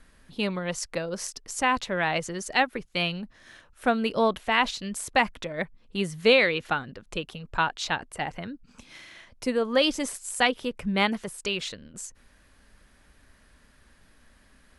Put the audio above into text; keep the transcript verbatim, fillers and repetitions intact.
humorous ghost, satirizes everything from the old-fashioned specter, he's very fond of taking pot shots at him, to the latest psychic manifestations.